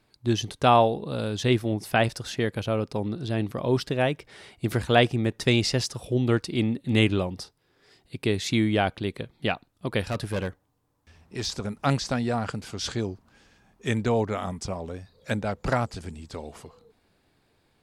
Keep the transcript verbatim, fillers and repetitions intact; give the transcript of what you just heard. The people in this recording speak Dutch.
Dus in totaal uh, zevenhonderdvijftig circa zou dat dan zijn voor Oostenrijk, in vergelijking met tweeënzestighonderd in Nederland. Ik uh, zie u ja klikken. Ja, oké, okay, gaat u verder. Is er een angstaanjagend verschil in dodenaantallen en daar praten we niet over.